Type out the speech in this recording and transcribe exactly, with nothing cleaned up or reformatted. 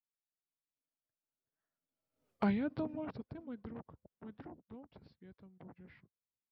а я думаю что ты мой друг мой друг долго светом будешь